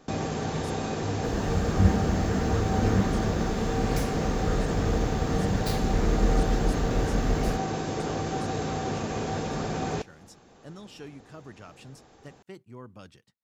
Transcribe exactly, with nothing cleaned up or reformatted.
And they'll show you coverage options that fit your budget.